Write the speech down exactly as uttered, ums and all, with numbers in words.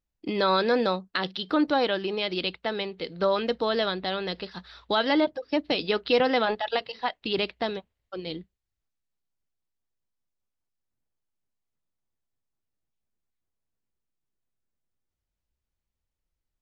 No, no, no. Aquí con tu aerolínea directamente. ¿Dónde puedo levantar una queja? O háblale a tu jefe. Yo quiero levantar la queja directamente con él.